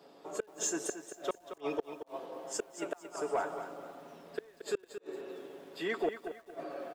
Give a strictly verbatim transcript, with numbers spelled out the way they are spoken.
这是中华民国设立大使馆，这是举国